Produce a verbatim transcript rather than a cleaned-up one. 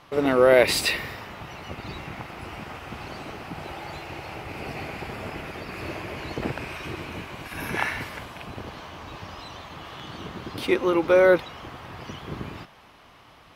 Having a rest. Cute little bird.